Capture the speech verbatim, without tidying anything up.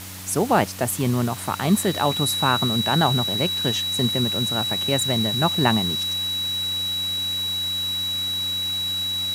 So weit, dass hier nur noch vereinzelt Autos fahren und dann auch noch elektrisch, sind wir mit unserer Verkehrswende noch lange nicht.